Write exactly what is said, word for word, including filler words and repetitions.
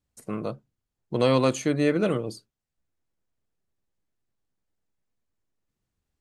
aslında. Buna yol açıyor diyebilir miyiz?